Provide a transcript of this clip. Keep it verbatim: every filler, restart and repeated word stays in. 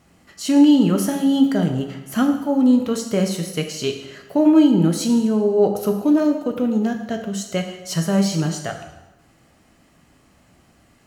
衆議院予算委員会に参考人として出席し、公務員の信用を損なうことになったとして謝罪しました。